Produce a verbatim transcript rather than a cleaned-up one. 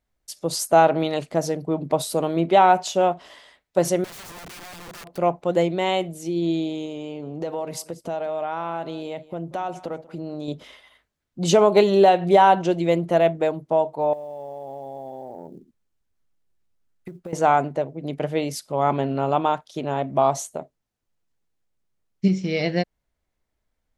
spostarmi nel caso in cui un posto non mi piaccia. Poi se mi troppo dai mezzi, devo rispettare orari e quant'altro, e quindi diciamo che il viaggio diventerebbe un poco più pesante, quindi preferisco amen la macchina e basta. Sì, sì, ed è